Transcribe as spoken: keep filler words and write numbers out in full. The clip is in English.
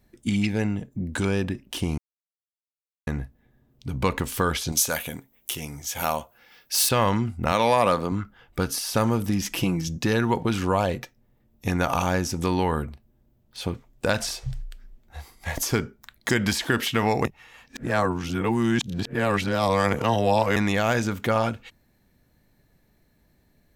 even good king. In the book of First and Second Kings, how some, not a lot of them, but some of these kings did what was right in the eyes of the Lord. So that's that's a good description of what we in the eyes of God.